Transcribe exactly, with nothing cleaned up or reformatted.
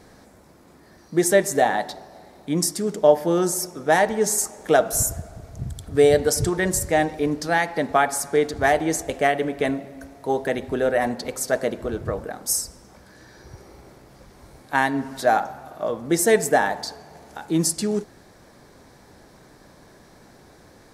Besides that, Institute offers various clubs where the students can interact and participate various academic and co-curricular and extracurricular programs. And uh, besides that, Institute